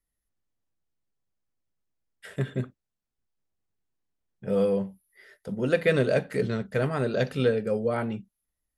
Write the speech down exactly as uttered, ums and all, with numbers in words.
اه. طب بقول لك إيه، انا الاكل، أنا الكلام عن الاكل جوعني.